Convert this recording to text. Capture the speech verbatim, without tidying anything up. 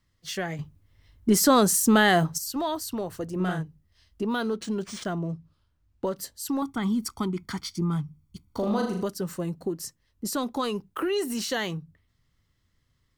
Try. The son smile small small for the man. The man not to notice am, but small time heat come dey catch the man. He comot the button for him coat. The sun come increase the shine.